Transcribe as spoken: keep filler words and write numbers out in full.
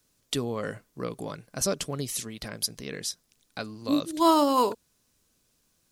adore Rogue One. I saw it twenty-three times in theaters. I loved. Whoa.